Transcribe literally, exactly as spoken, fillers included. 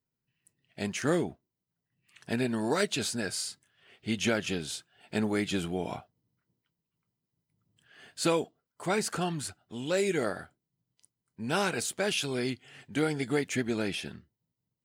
and true, and in righteousness he judges and wages war. So Christ comes later, not especially during the Great Tribulation.